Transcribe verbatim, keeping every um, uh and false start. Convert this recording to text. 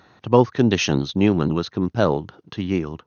To both conditions Newman was compelled to yield.